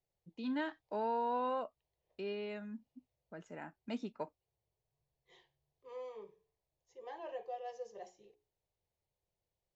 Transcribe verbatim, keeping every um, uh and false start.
Argentina o em, ¿cuál será? México. Mm, si mal no recuerdo, eso es Brasil.